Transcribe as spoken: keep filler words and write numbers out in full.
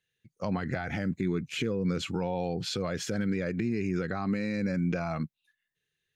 oh my God, Hemke would kill in this role. So I sent him the idea. He's like, I'm in. And um,